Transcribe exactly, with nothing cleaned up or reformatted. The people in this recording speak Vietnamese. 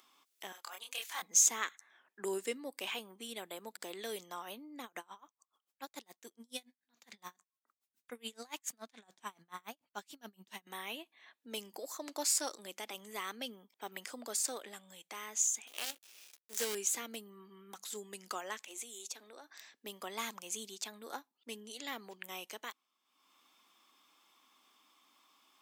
ờ, có những cái phản xạ đối với một cái hành vi nào đấy, một cái lời nói nào đó, nó thật là tự nhiên, nó thật là relax, nó thật là thoải mái. Và khi mà mình thoải mái ấy, mình cũng không có sợ người ta đánh giá mình, và mình không có sợ là người ta sẽ rời xa mình, mặc dù mình có là cái gì đi chăng nữa, mình có làm cái gì đi chăng nữa. Mình nghĩ là một ngày các bạn